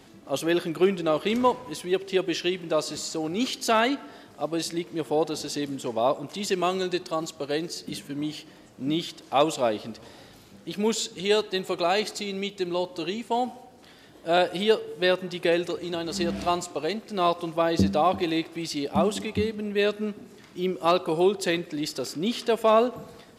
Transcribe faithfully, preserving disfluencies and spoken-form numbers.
Aus welchen Gründen auch immer. Es wird hier beschrieben, dass es so nicht sei, aber es liegt mir vor, dass es eben so war. Und diese mangelnde Transparenz ist für mich nicht ausreichend. Ich muss hier den Vergleich ziehen mit dem Lotteriefonds. Hier werden die Gelder in einer sehr transparenten Art und Weise dargelegt, wie sie ausgegeben werden. Im Alkoholzentrum ist das nicht der Fall.